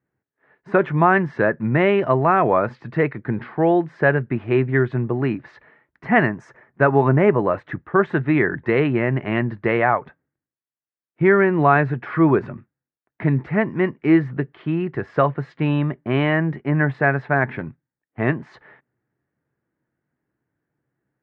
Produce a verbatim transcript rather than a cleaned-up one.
Such mindset may allow us to take a controlled set of behaviors and beliefs, tenets that will enable us to persevere day in and day out. Herein lies a truism. Contentment is the key to self-esteem and inner satisfaction. Hence,